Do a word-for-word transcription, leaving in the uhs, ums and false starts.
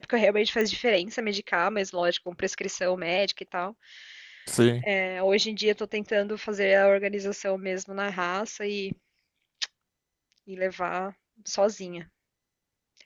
Porque realmente faz diferença medicar, mas lógico, com prescrição médica e tal. Sim. É, hoje em dia eu tô tentando fazer a organização mesmo na raça e, e levar sozinha.